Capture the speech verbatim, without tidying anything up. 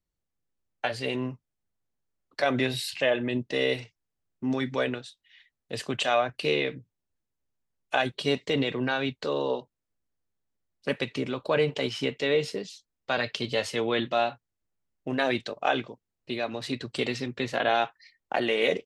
hacen cambios realmente muy buenos. Escuchaba que hay que tener un hábito, repetirlo cuarenta y siete veces para que ya se vuelva un hábito, algo. Digamos, si tú quieres empezar a, a leer,